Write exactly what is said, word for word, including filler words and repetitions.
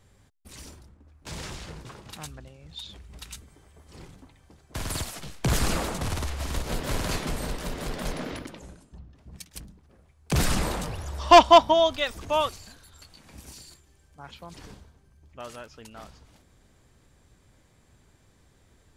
On minis. Oh, get fucked! Nice one. That was actually nuts.